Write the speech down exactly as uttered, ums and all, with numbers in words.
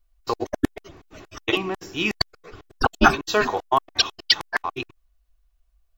So the game is easy. Circle on top.